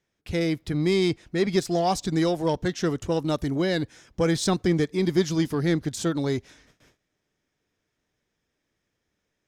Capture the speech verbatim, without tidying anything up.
Cave, to me, maybe gets lost in the overall picture of a twelve nothing win, but is something that individually for him could certainly